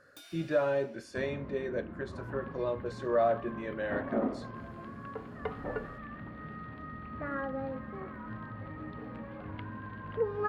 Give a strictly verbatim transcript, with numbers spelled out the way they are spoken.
He died the same day that Christopher Columbus arrived in the Americas. Father.